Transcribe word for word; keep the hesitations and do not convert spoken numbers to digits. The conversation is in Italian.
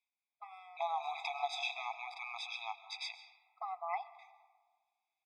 No, no, molto in una società, molto in una società, sì, sì. Come mai?